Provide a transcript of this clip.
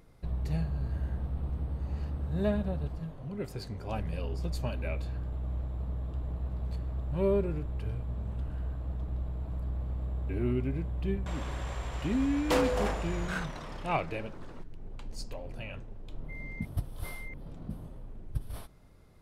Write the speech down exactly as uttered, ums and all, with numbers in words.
I wonder if this can climb hills. Let's find out. Oh, do, do, do. Do, do, do, do. Do, do, do. Oh, damn it. Stalled hand.